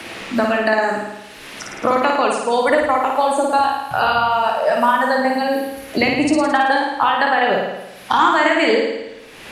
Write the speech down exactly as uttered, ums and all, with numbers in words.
നമ്മളുടെ protocols Covid protocols ഒക്കെ മാനദണ്ഡങ്ങൾ ലംഘിച്ചുകൊണ്ടാണ് ആളുടെ വരവ്. ആ വരവിൽ